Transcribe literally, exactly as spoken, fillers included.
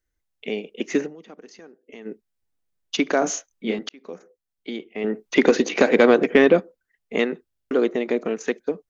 eh, existe mucha presión en chicas y en chicos, y en chicos y chicas que cambian de género, en lo que tiene que ver con el sexo,